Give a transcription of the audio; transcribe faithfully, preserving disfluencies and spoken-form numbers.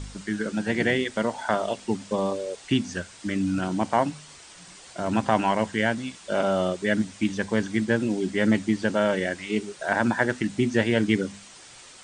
بيبقى مزاجي رايق بروح اطلب آه، بيتزا من مطعم، آه، مطعم اعرفه يعني، آه، بيعمل بيتزا كويس جدا، وبيعمل بيتزا بقى يعني ايه، اهم حاجه في البيتزا هي الجبن.